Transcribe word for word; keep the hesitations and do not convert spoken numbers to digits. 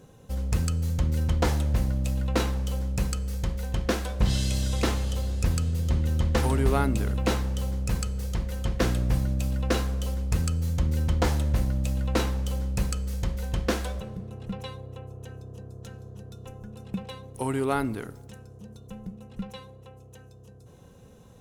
Coriander. Coriander.